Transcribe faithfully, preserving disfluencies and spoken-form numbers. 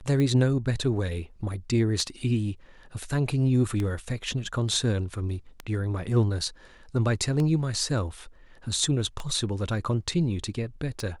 There is no better way, my dearest E, of thanking you for your affectionate concern for me during my illness than by telling you myself as soon as possible that I continue to get better.